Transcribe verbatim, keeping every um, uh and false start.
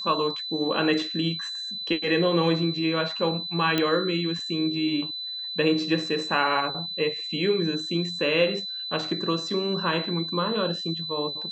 falou, tipo, a Netflix, querendo ou não, hoje em dia eu acho que é o maior meio, assim, de da gente de acessar é, filmes, assim, séries, acho que trouxe um hype muito maior, assim, de volta.